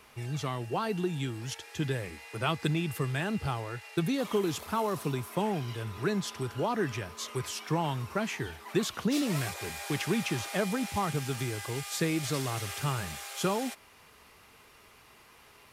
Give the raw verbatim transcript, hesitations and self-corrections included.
are widely used today. Without the need for manpower, the vehicle is powerfully foamed and rinsed with water jets with strong pressure. This cleaning method, which reaches every part of the vehicle, saves a lot of time. So,